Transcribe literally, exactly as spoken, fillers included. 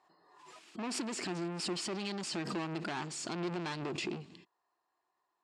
Most of his cousins were sitting in a circle on the grass under the mango tree.